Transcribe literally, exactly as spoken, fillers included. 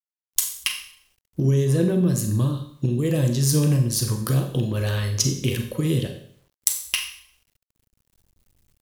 Weza n'amazima ngu erangi zoona niziruga omu rangi erikwera.